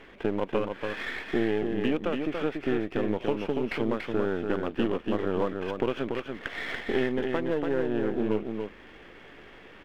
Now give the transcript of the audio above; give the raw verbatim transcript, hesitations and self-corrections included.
Este mapa, eh, vi otras cifras que, que a lo mejor son mucho más eh, llamativas, más relevantes. Por ejemplo, en España hay unos